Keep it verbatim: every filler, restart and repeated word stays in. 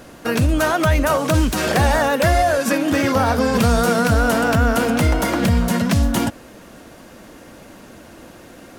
Ayналдым әлі өзіңдей лағылдым.